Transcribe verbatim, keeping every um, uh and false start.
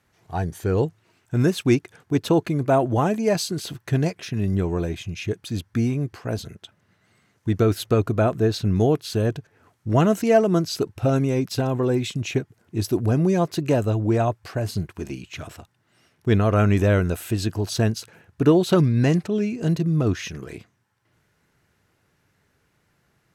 I'm Phil, and this week we're talking about why the essence of connection in your relationships is being present. We both spoke about this, and Maud said, one of the elements that permeates our relationship is that when we are together, we are present with each other. We're not only there in the physical sense, but also mentally and emotionally.